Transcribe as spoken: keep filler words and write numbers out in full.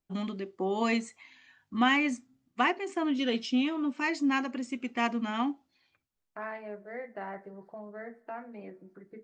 mundo depois, mas vai pensando direitinho, não faz nada precipitado não. Ai, é verdade, eu vou conversar mesmo, porque